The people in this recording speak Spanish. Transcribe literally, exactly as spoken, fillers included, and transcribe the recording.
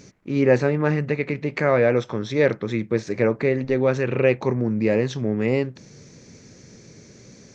Y era esa misma gente que criticaba ya los conciertos y pues creo que él llegó a ser récord mundial en su momento